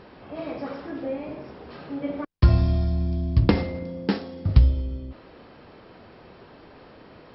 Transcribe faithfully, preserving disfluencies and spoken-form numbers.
예, 접수돼. 근데